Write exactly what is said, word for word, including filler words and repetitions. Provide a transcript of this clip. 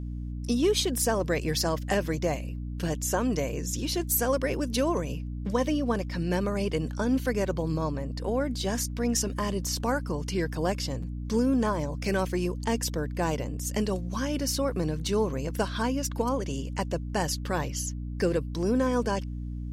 You should celebrate yourself every day, but some days you should celebrate with jewelry. Whether you want to commemorate an unforgettable moment or just bring some added sparkle to your collection, Blue Nile can offer you expert guidance and a wide assortment of jewelry of the highest quality at the best price. Go to Blue Nile dot com.